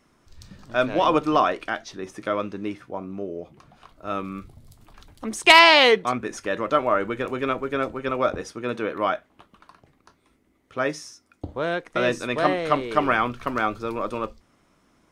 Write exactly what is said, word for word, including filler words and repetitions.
Um, okay. What I would like, actually, is to go underneath one more. Um, I'm scared. I'm a bit scared. Right, don't worry. We're gonna, we're gonna, we're gonna, we're gonna work this. We're gonna do it right. Place. Work this and then, and then way. come, come, come round, come round, because I don't want to